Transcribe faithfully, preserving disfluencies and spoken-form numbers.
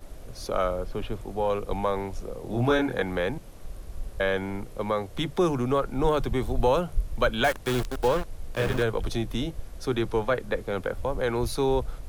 uh, social football amongst uh, women and men, and among people who do not know how to play football but like playing football and they don't have opportunity, so they provide that kind of platform. And also